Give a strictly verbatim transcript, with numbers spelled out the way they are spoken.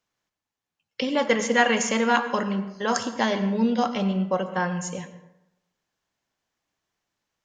Es la tercera reserva ornitológica del mundo en importancia.